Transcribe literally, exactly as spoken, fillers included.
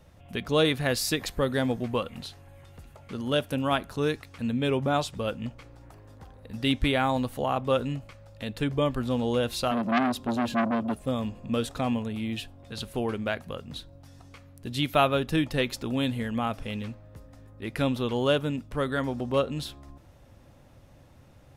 The glaive has six programmable buttons. The left and right click and the middle mouse button, D P I on the fly button, and two bumpers on the left side of the mouse position above the thumb, most commonly used as the forward and back buttons. The G five oh two takes the win here in my opinion. It comes with eleven programmable buttons,